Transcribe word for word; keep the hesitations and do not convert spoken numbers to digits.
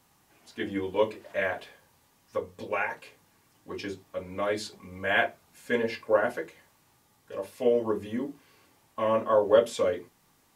Let's give you a look at the black, which is a nice matte finish graphic. Got a full review on our website.